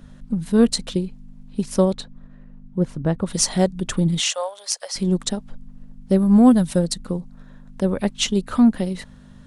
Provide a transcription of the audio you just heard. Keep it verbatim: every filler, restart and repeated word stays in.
Vertically, he thought, with the back of his head between his shoulders as he looked up. They were more than vertical, they were actually concave.